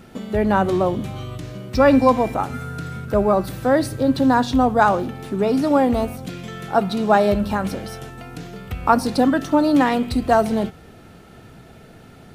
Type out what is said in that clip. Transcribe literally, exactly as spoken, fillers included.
they're not alone. Join Globalthon, the world's first international rally to raise awareness of G Y N cancers. On September twenty-ninth, two thousand